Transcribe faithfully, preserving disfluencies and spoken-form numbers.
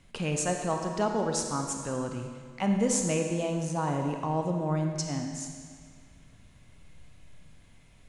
case I felt a double responsibility, and this made the anxiety all the more intense.